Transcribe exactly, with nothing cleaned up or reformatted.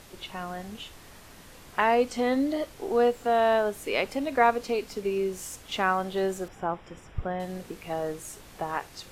the challenge. I tend with, uh, let's see, I tend to gravitate to these challenges of self-discipline because that